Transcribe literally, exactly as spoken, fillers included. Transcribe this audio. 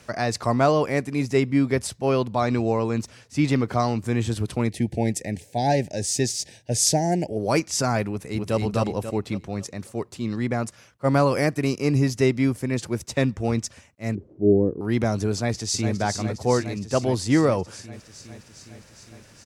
As Carmelo Anthony's debut gets spoiled by New Orleans, C J McCollum finishes with twenty-two points and five assists. Hassan Whiteside with a double-double of fourteen points and fourteen rebounds. Carmelo Anthony in his debut finished with ten points and four rebounds. It was nice to see him back on the court in double zero.